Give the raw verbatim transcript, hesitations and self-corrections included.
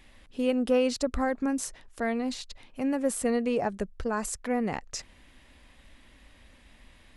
He engaged apartments furnished in the vicinity of the Place Grenette.